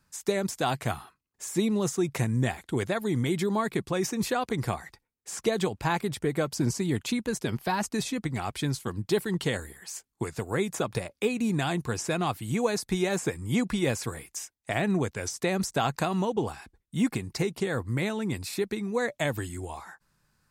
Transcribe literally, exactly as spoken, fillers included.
Stamps dot com. Seamlessly connect with every major marketplace and shopping cart. Schedule package pickups and see your cheapest and fastest shipping options from different carriers. With rates up to eighty-nine percent off U S P S and U P S rates. And with the Stamps dot com mobile app, you can take care of mailing and shipping wherever you are.